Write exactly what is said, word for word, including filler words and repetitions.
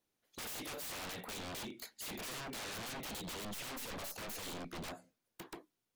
La situazione, quindi, si presenta a elementi di delinquenza abbastanza limpida.